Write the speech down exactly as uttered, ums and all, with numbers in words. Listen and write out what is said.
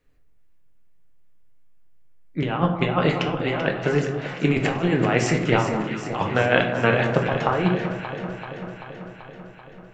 Ja, ja, ich glaube, ja, das ist in Italien weiß ich, die haben auch eine 'ne rechte Partei.